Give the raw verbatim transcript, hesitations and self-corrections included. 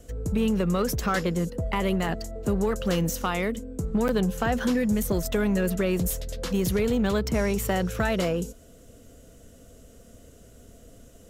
being the most targeted, adding that the warplanes fired more than five hundred missiles during those raids, the Israeli military said Friday.